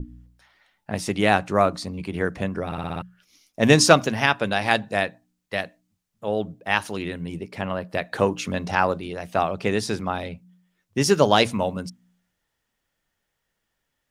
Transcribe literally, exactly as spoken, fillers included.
And I said, yeah, drugs. And you could hear a pin drop. And then something happened. I had that, that old athlete in me, that kind of like that coach mentality. I thought, okay, this is my, these are the life moments.